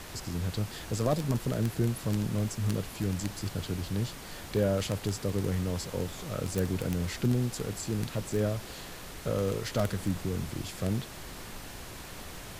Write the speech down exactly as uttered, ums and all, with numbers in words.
das gesehen hätte. Das erwartet man von einem Film von neunzehnhundertvierundsiebzig natürlich nicht. Der schafft es darüber hinaus auch äh, sehr gut, eine Stimmung zu erzielen und hat sehr äh, starke Figuren, wie ich fand.